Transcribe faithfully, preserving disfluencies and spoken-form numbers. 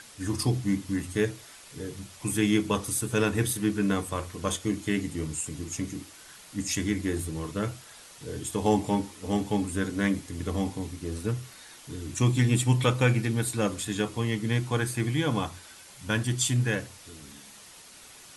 Çok büyük bir ülke. E, kuzeyi, batısı falan hepsi birbirinden farklı. Başka ülkeye gidiyormuşsun gibi. Çünkü üç şehir gezdim orada. E, işte Hong Kong, Hong Kong üzerinden gittim. Bir de Hong Kong'u gezdim. E, çok ilginç. Mutlaka gidilmesi lazım. İşte Japonya, Güney Kore seviliyor ama bence Çin de